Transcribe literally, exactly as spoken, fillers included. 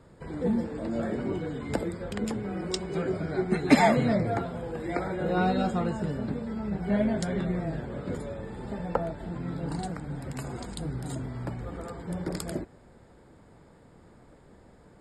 साढ़े छः